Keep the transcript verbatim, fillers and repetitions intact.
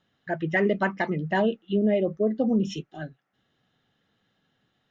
Capital departamental y un aeropuerto municipal.